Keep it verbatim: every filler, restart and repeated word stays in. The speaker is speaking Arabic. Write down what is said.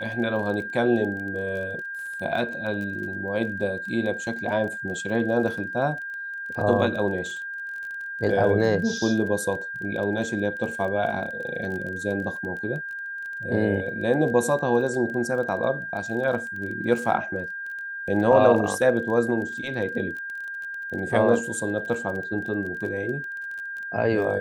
احنا لو هنتكلم في اتقل معدة تقيلة بشكل عام في المشاريع اللي انا دخلتها هتبقى اه الاوناش. آه، الاوناش. بكل بساطة الاوناش اللي هي بترفع بقى يعني اوزان ضخمة وكده. امم. آه، لان ببساطة هو لازم يكون ثابت على الارض عشان يعرف يرفع احمال، لان هو لو مش اه ثابت ووزنه مش تقيل هيتقلب، لان في اوناش اه توصل انها بترفع مئتين طن وكده يعني. ايوه. آه،